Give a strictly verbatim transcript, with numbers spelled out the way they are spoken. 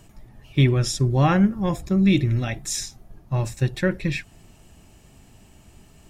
He was one of the leading lights of the Turkish